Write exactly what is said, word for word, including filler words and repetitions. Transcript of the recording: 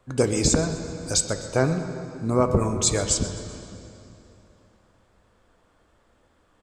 Devisa, expectant, no va pronunciar-se.